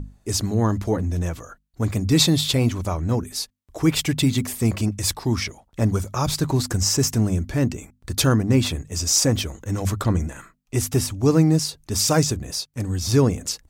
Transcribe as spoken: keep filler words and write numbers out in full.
is more important than ever. When conditions change without notice, quick strategic thinking is crucial. And with obstacles consistently impending, determination is essential in overcoming them. It's this willingness, decisiveness, and resilience